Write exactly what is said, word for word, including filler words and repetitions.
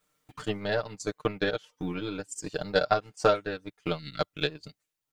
Die Primär- und Sekundärspule lässt sich an der Anzahl der Wicklungen ablesen.